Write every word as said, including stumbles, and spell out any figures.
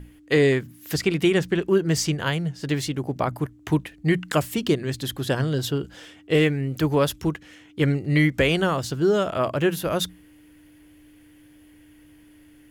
øh, forskellige dele af spillet ud med sine egne, så det vil sige, at du kunne bare kunne putte nyt grafik ind, hvis det skulle se anderledes ud. Øh, du kunne også putte jamen, nye baner og så videre, og, og det er du så også